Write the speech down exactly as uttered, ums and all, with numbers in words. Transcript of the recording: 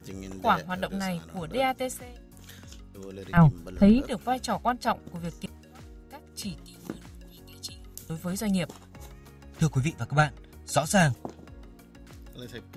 Quả hoạt động này của đê a tê xê nào thấy được vai trò quan trọng của việc kiểm soát các chỉ tiêu tài chính đối với doanh nghiệp. Thưa quý vị và các bạn, rõ ràng